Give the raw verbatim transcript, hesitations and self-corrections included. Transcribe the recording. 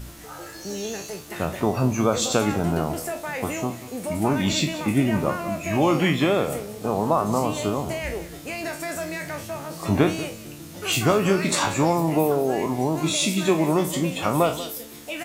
자, 또 한 주가 시작이 됐네요. 벌써 유월 이십일일입니다. 유월도 이제 얼마 안 남았어요. 근데 비가 이렇게 자주 오는 거를 보면 시기적으로는 지금 장마